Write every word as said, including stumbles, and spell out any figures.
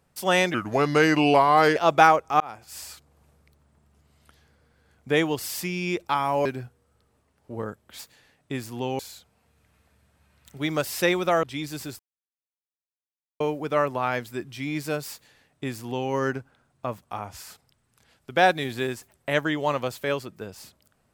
slandered, when they lie about us, they will see our works is Lord. We must say with our Jesus is with our lives that Jesus is Lord of us. The bad news is every one of us fails at this.